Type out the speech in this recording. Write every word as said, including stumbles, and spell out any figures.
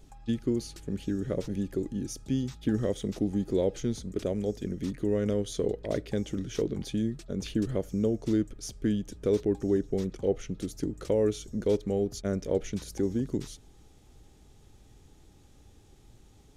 vehicles. From here we have vehicle E S P. Here we have some cool vehicle options, but I'm not in a vehicle right now, so I can't really show them to you. And here we have no clip, speed, teleport to waypoint, option to steal cars, god modes, and option to steal vehicles.